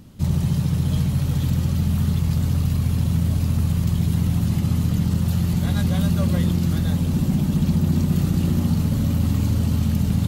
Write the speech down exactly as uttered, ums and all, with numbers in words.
Kanan, kanan daw, Bray. Kanan.